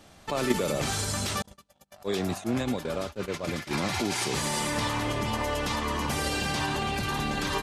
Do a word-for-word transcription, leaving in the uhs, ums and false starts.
Liberă. O emisiune moderată de Valentina Ursu.